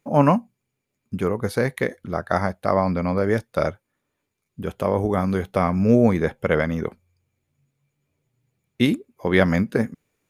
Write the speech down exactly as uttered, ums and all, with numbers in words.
o no. Yo lo que sé es que la caja estaba donde no debía estar. Yo estaba jugando y estaba muy desprevenido. Y obviamente